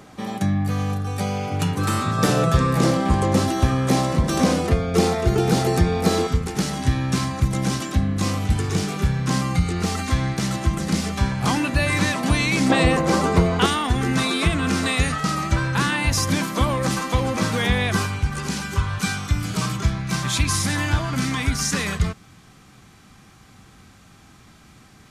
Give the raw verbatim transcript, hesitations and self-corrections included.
She sent it over to me, said